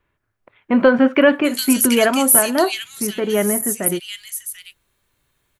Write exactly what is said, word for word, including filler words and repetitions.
Entonces creo que si tuviéramos alas, sí sería necesario.